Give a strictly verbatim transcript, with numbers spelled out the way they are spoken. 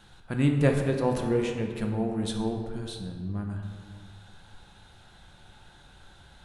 An indefinite alteration had come over his whole person and manner.